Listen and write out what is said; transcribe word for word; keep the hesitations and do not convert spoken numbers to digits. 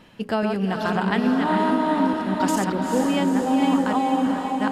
Ikaw yung nakaraan na, yung kasalukuyan mo, at